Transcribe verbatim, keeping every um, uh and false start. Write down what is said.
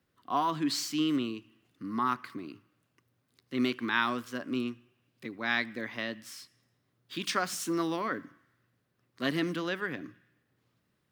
All who see me mock me. They make mouths at me. They wag their heads. He trusts in the Lord. Let him deliver him.